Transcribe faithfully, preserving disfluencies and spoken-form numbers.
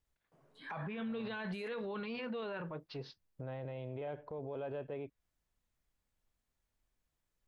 अभी हम लोग जहाँ जी रहे वो नहीं है दो हजार पच्चीस। नहीं नहीं, इंडिया को बोला जाता है कि